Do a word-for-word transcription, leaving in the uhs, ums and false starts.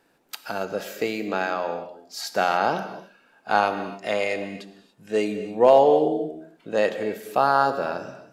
uh, the female star, um, and the role that her father